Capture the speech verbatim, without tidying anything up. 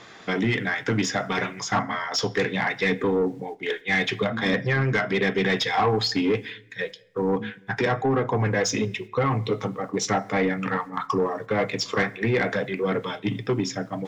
Bali, nah itu bisa bareng sama supirnya aja itu mobilnya juga kayaknya nggak beda-beda jauh sih kayak gitu. Nanti aku rekomendasiin juga untuk tempat wisata yang ramah keluarga, kids friendly, agak di luar Bali itu bisa kamu